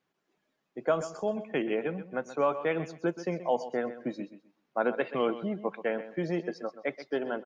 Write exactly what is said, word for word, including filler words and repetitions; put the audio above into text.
Je kan stroom creëren met zowel kernsplitsing als kernfusie, maar de technologie voor kernfusie is nog experimenteel.